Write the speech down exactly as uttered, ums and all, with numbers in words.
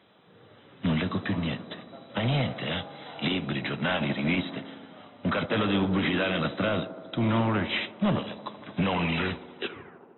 Non leggo più niente, ma niente, eh? Libri, giornali, riviste, un cartello di pubblicità nella strada. Tu non lo leggi? Non lo leggo. Non leggo.